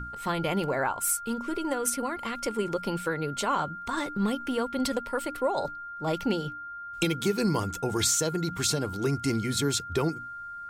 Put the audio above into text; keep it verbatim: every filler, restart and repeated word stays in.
find anywhere else, including those who aren't actively looking for a new job, but might be open to the perfect role, like me. In a given month, over seventy percent of LinkedIn users don't